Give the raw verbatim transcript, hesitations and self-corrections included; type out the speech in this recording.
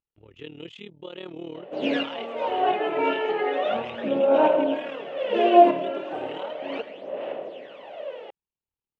म्हजें नशीब बरें म्हूण